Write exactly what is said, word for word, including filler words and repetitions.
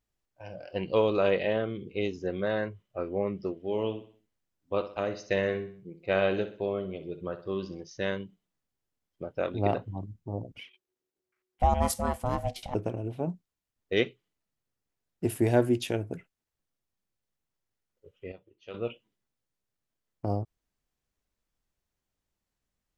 Uh, and all I am is the man. I want the world, but I stand in California with my toes in the sand. سمعتها قبل لا كده؟ معرفهاش. في أغنية اسمها If We Have Each Other، عارفها؟ إيه؟ If We Have Each Other. If we have each other. اه